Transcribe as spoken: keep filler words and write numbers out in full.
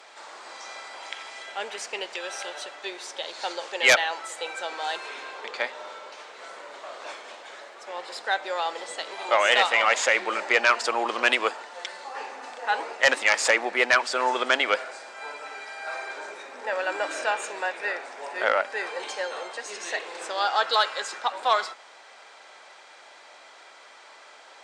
I'm just going to do a sort of boost-scape. I'm not going to yep. announce things on mine. Okay. So I'll just grab your arm in a second. Oh, anything I say will be announced on all of them anyway. Pardon? Anything I say will be announced on all of them anyway. No, well, I'm not starting my boot, boot, oh, right. boot until in just a second. So I, I'd like as far as